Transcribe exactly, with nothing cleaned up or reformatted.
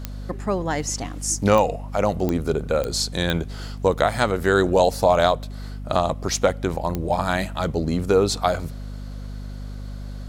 a pro-life stance? No, I don't believe that it does. And look, I have a very well thought out uh, perspective on why I believe those. I have